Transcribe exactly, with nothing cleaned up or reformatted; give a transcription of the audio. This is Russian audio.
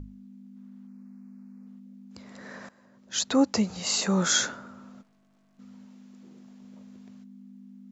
что ты несешь